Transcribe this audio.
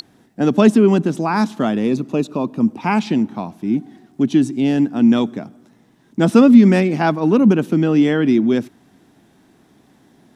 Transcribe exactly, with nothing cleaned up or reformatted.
And the place that we went this last Friday is a place called Compassion Coffee, which is in Anoka. Now, some of you may have a little bit of familiarity with